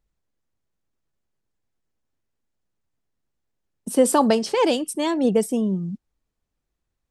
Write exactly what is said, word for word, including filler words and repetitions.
Vocês são bem diferentes, né, amiga? Assim,